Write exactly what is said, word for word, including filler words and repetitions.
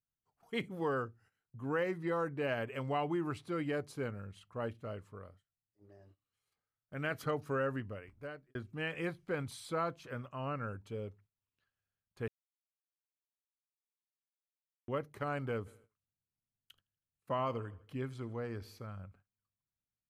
We were graveyard dead, and while we were still yet sinners, Christ died for us. Amen. And that's hope for everybody. That is, man, it's been such an honor to to what kind of father gives away his son